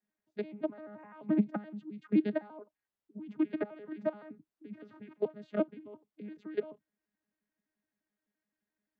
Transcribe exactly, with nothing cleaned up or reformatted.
They no matter how many times we tweet it out, we tweet it out every time because we want to show people it's real.